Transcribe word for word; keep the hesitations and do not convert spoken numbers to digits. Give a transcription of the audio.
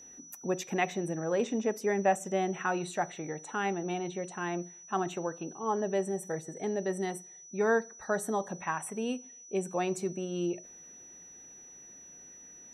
which connections and relationships you're invested in, how you structure your time and manage your time, how much you're working on the business versus in the business. Your personal capacity is going to be